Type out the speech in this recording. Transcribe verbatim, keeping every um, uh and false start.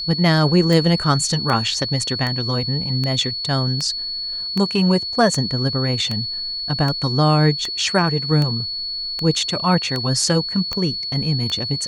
But now we live in a constant rush, said Mister van der Luyden in measured tones, looking with pleasant deliberation about the large, shrouded room, which to Archer was so complete an image of its